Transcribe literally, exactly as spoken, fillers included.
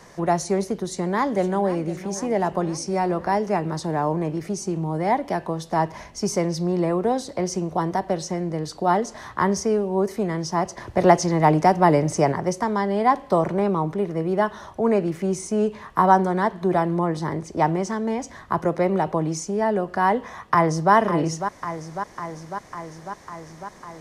Inauguració institucional del nou edifici de la policia local d'Almassora, un edifici modern que ha costat sis-cents mil euros, el cinquanta per cent dels quals han sigut finançats per la Generalitat Valenciana. D'esta manera tornem a omplir de vida un edifici abandonat durant molts anys i, a més a més, apropem la policia local als barris.